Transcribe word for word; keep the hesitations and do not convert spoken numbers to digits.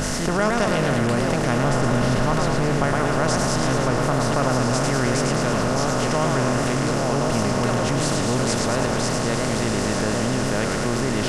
Throughout that interview, I think I must have been intoxicated by her presence and by some subtle and mysterious intelligence, stronger than the use of opium or the juice of lotus flowers, qui accusait les États-Unis de faire exploser les